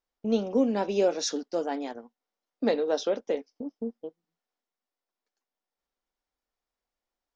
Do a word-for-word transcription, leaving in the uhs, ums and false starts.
Ningún navío resultó dañado. ¡Menuda suerte!